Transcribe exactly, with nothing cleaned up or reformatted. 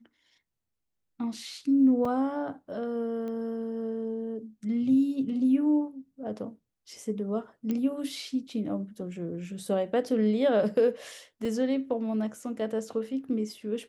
En chinois, euh, Li, Liu. Attends, j'essaie de voir. Liu Shichin. Oh putain, je ne saurais pas te le lire. Désolée pour mon accent catastrophique, mais si tu veux, je